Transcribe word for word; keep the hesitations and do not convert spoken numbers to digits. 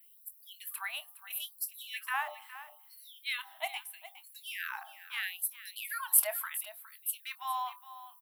Three? Three? Something like that? Like that? Yeah, I think so. I think so. Yeah. Yeah. yeah. Everyone's different. Different. Some people